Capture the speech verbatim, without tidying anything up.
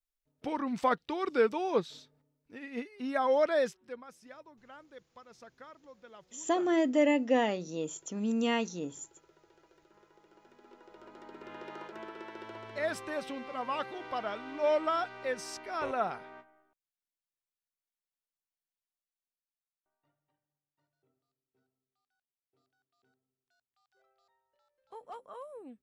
por un factor de dos. Y, y ahora es demasiado grande para sacarlo de la fruta. Самая дорогая есть, у меня есть. Este es un trabajo para Lola Escala. Oh, oh, oh.